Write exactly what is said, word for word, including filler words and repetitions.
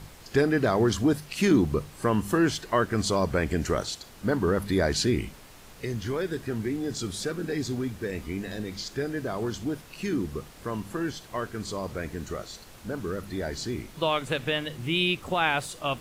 Extended hours with Cube from First Arkansas Bank and Trust. Member F D I C. Enjoy the convenience of seven days a week banking and extended hours with Cube from First Arkansas Bank and Trust. Member F D I C. Bulldogs have been the class of